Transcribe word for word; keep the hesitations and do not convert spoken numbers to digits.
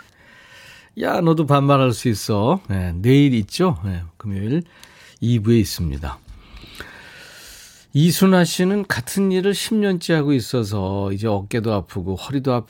야, 너도 반말할 수 있어. 네, 내일 있죠? 네, 금요일 이 부에 있습니다. 이순아 씨는 같은 일을 십 년째 하고 있어서 이제 어깨도 아프고 허리도